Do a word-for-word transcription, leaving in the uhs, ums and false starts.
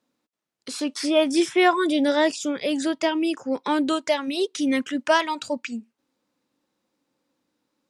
Ce qui est différent d'une réaction exothermique ou endothermique qui n'inclut pas l'entropie.